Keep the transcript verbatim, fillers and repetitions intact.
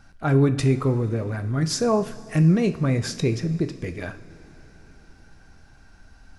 I would take over the land myself and make my estate a bit bigger.